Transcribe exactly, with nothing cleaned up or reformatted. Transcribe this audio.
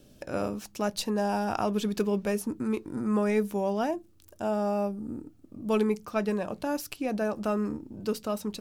uh, vtlačená, alebo že by to bolo bez mi, mojej vôle. Uh, boli mi kladené otázky a dal, dal, dostala som